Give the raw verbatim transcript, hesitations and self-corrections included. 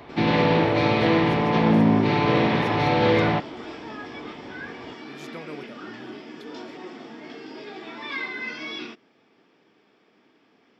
just don't know what that means, right?